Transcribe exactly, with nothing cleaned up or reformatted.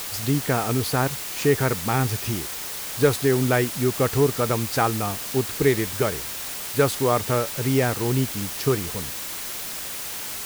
डीका अनुसार शेखर बाँझ थिए, जसले उनलाई यो कठोर कदम चाल्न उत्प्रेरित गऱ्यो, जसको अर्थ रिया रोनीकी छोरी हुन्।